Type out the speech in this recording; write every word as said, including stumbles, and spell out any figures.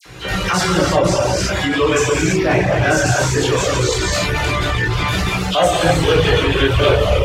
Haz una pausa y lo descomunica en Canal Accesorios. Haz una suerte en el